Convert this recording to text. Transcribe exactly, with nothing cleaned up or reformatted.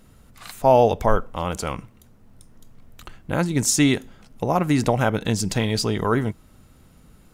fall apart on its own. Now, as you can see, a lot of these don't happen instantaneously or even